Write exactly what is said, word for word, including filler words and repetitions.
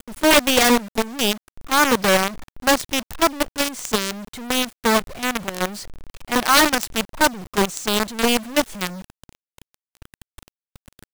Before the end of the week, Armadale must be publicly seen to leave Thorpe Ambrose, and I must be publicly seen to leave with him.